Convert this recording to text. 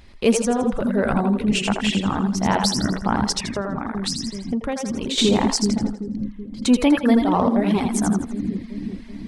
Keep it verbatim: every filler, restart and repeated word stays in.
Isabel put her own construction on his absent replies to her remarks, and presently she asked him, "Did you think Lynde Oliver handsome?"